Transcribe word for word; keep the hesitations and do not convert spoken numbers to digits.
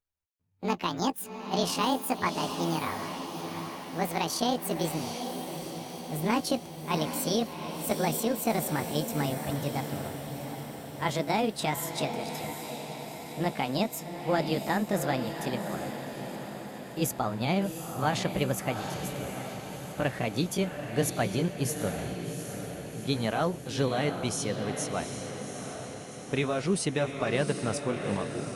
Наконец, решается подать генерала. Возвращается без них. Значит, Алексеев согласился рассмотреть мою кандидатуру. Ожидаю час с четвертью. Наконец, у адъютанта звонит телефон. Исполняю, ваше превосходительство. Проходите, господин Истомин. Генерал желает беседовать с вами. Привожу себя в порядок, насколько могу.